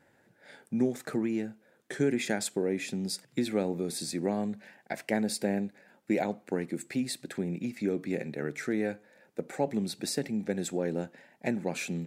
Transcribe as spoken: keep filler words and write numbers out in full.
North Korea, Kurdish aspirations, Israel versus Iran, Afghanistan, the outbreak of peace between Ethiopia and Eritrea, the problems besetting Venezuela, and Russian